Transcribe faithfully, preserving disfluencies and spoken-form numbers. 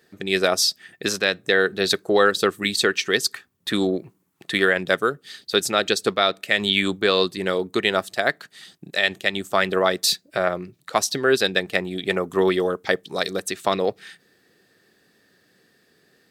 companies us is that there there's a core sort of research risk to to your endeavor. So it's not just about can you build, you know, good enough tech, and can you find the right um, customers, and then can you, you know, grow your pipeline, let's say funnel.